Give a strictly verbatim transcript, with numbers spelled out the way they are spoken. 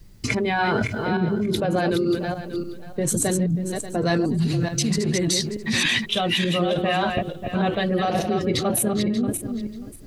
kann ja äh, bei seinem, wie ist es denn, bei seinem Titelbild Johnson so ungefähr und hat dann gesagt, ich möchte trotzdem